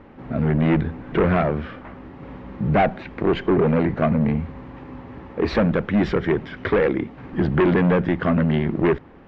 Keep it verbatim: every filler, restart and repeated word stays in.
And we need to have that post-colonial economy, a centerpiece of it, clearly, is building that economy with